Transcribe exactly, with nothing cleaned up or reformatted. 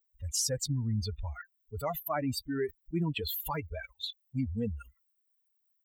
that sets Marines apart. With our fighting spirit, we don't just fight battles, we win them.